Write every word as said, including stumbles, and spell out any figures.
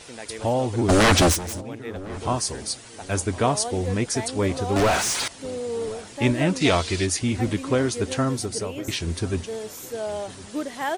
Paul who emerges apostles as the gospel makes its way to the west. In Antioch it is he who declares the terms of salvation to the Jews.